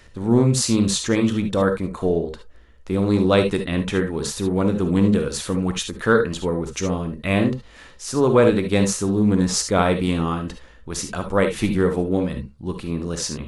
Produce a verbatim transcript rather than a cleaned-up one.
The room seemed strangely dark and cold. The only light that entered was through one of the windows from which the curtains were withdrawn, and, silhouetted against the luminous sky beyond, was the upright figure of a woman, looking and listening.